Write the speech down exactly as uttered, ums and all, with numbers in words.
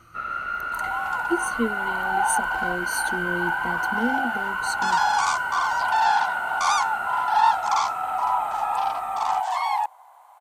Is he really supposed to read that many books on